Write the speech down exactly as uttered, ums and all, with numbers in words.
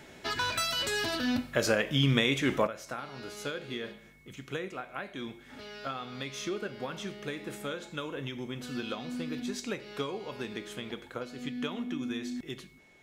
as a E major, but I start on the third here. If you play it like I do, um, make sure that once you've played the first note and you move into the long finger, just let go of the index finger, because if you don't do this, it